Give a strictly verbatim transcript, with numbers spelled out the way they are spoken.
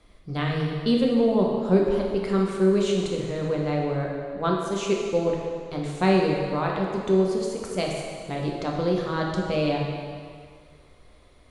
Nay, even more, hope had become fruition to her when they were once a shipboard, and failure right at the doors of success made it doubly hard to bear.